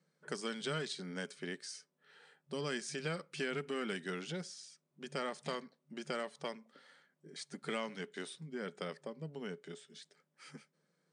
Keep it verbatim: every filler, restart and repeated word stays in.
kazanacağı için Netflix. Dolayısıyla P R'ı böyle göreceğiz. Bir taraftan bir taraftan işte Crown yapıyorsun, diğer taraftan da bunu yapıyorsun işte.